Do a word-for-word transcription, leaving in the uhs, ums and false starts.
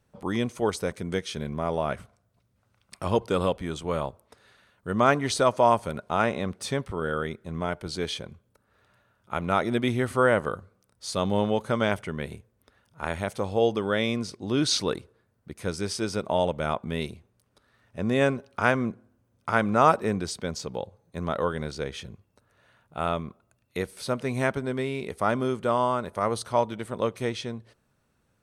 reinforce that conviction in my life. I hope they'll help you as well. Remind yourself often, I am temporary in my position. I'm not going to be here forever. Someone will come after me. I have to hold the reins loosely because this isn't all about me. And then I'm I'm not indispensable in my organization. Um, if something happened to me, if I moved on, if I was called to a different location,